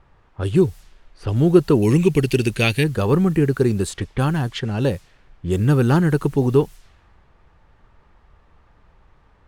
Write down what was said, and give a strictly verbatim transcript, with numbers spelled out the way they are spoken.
ஐயோ! சமூகத்த ஒழுங்குபடுத்துறதுக்காக கவர்மெண்ட் எடுக்கிற இந்த ஸ்ட்ரிக்ட்டான ஆக்ஷனால என்னவெல்லாம் நடக்கப் போகுதோ!